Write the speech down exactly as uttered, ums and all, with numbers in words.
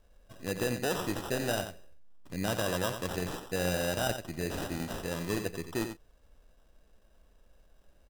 ja Sten Bossis selle nädala vastasest rääkides siis üritas, et kõik